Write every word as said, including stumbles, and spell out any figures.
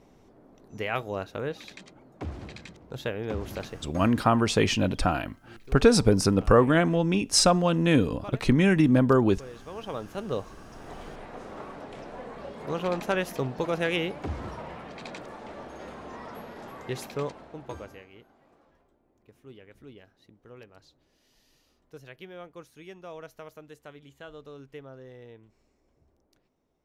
de agua, ¿sabes? No sé, a mí me gusta así. One conversation at a time. Participants in the program will meet someone new, a community member with... Pues vamos avanzando. Vamos a avanzar esto un poco hacia aquí. Y esto un poco hacia aquí. Que fluya, que fluya, sin problemas. Entonces aquí me van construyendo. Ahora está bastante estabilizado todo el tema de...